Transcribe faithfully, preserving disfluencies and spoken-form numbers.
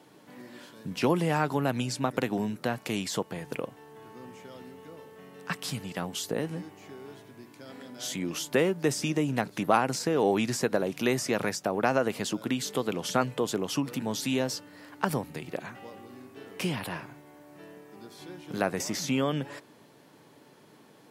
Yo le hago la misma pregunta que hizo Pedro. ¿A quién irá usted? Si usted decide inactivarse o irse de la iglesia restaurada de Jesucristo de los santos de los últimos días, ¿a dónde irá? ¿Qué hará? La decisión